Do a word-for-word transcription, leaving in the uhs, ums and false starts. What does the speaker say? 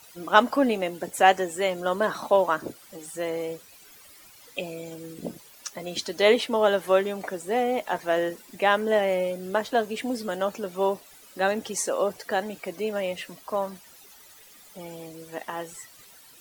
רמקולים הם בצד הזה, הם לא מאחורה, אז אני אשתדל לשמור על הווליום כזה, אבל גם ממש להרגיש מוזמנות לבוא, גם עם כיסאות כאן מקדימה יש מקום, ואז